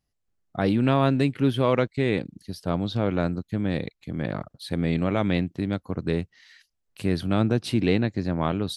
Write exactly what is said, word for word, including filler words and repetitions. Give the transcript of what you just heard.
Hay una banda incluso ahora que, que estábamos hablando que me, que me, se me vino a la mente y me acordé que es una banda chilena que se llamaba Los